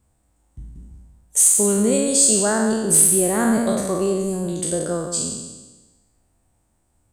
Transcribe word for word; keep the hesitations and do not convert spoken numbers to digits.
Wspólnymi siłami uzbieramy odpowiednią liczbę godzin.